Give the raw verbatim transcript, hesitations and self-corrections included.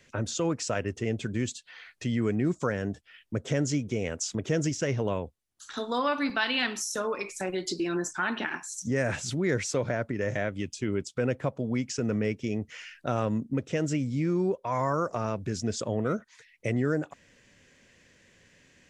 I'm so excited to introduce to you a new friend, Mackenzie Gantz. Mackenzie, say hello. Hello, everybody. I'm so excited to be on this podcast. Yes, we are so happy to have you too. It's been a couple weeks in the making. Um, Mackenzie, you are a business owner and you're an